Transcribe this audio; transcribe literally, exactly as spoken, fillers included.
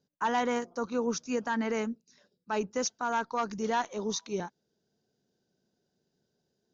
Hala ere, toki guztietan ere, baitezpadakoak dira eguzkia.